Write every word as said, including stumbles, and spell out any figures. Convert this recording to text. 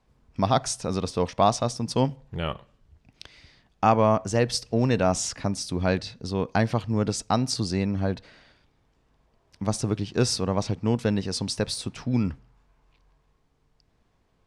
magst, also dass du auch Spaß hast und so. Ja. Aber selbst ohne das kannst du halt so einfach nur das anzusehen, halt, was da wirklich ist oder was halt notwendig ist, um Steps zu tun.